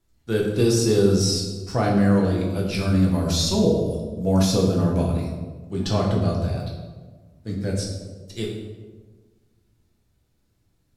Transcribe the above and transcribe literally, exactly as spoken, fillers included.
that this is primarily a journey of our soul, more so than our body. We talked about that. I think that's it.